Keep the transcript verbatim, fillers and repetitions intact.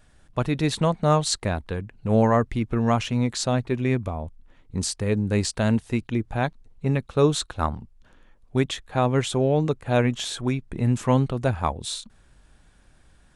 But it is not now scattered, nor are people rushing excitedly about. Instead, they stand thickly packed in a close clump, which covers all the carriage sweep in front of the house.